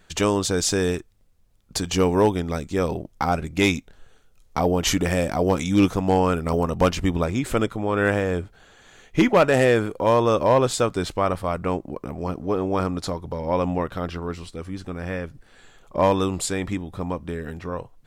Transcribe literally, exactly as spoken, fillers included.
Jones has said to Joe Rogan, like, yo, out of the gate, I want you to have, I want you to come on, and I want a bunch of people, like, he finna come on there and have, he about to have all the, all the stuff that Spotify don't want, wouldn't want him to talk about, all the more controversial stuff. He's gonna have all of them same people come up there and draw.